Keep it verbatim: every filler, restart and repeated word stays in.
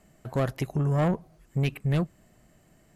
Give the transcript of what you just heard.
artikulu hau nik neuk